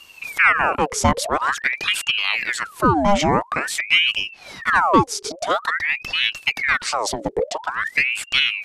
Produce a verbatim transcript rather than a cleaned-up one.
accepts what has been gifted as a full measure of personality and admits to take and break the capsules of the particular faith.